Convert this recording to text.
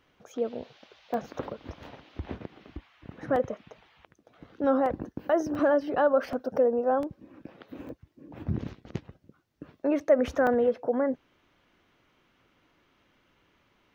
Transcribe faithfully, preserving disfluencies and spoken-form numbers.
Ksijagu látszotok ott. Ismertett. Na hát, ezt már elolvashatok el, mi van. Írtam is talán még egy komment.